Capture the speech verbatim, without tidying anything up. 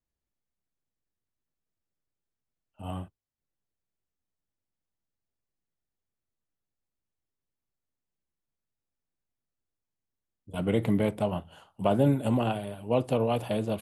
اه. لا، بريكنج باد طبعا. وبعدين هما والتر وايت هيظهر